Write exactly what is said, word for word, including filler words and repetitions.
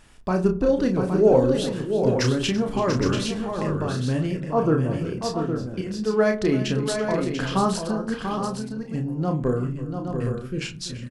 by the building of wharves, the dredging of harbors, and by many other methods. Indirect agents are constant, constant in number and efficiency.